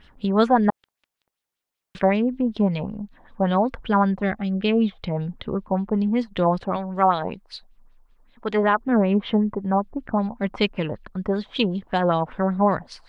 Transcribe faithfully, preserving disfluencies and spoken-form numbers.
He was at the very beginning, when old Planter engaged him to accompany his daughter on rides. But his admiration did not become articulate until she fell off her horse.